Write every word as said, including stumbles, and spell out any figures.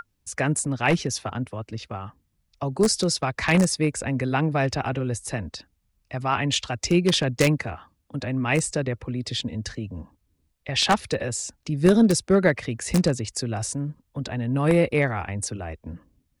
des ganzen Reiches verantwortlich war. Augustus war keineswegs ein gelangweilter Adoleszent. Er war ein strategischer Denker und ein Meister der politischen Intrigen. Er schaffte es, die Wirren des Bürgerkriegs hinter sich zu lassen und eine neue Ära einzuleiten.